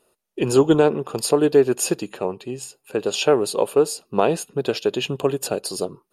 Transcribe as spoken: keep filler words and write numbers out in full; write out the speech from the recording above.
In sogenannten Consolidated City Counties fällt das Sheriff's Office meist mit der städtischen Polizei zusammen.